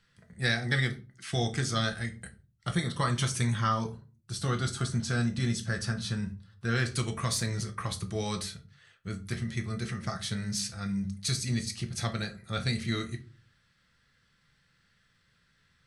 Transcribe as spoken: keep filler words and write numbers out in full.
Yeah, I'm going to give four because I, I I think it's quite interesting how the story does twist and turn. You do need to pay attention. There is double crossings across the board with different people and different factions, and just you need to keep a tab on it. And I think if you if